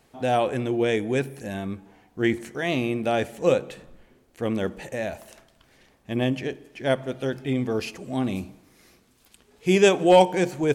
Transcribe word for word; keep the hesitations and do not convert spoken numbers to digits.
thou in the way with them, refrain thy foot from their path. And then chapter thirteen, verse twenty. He that walketh with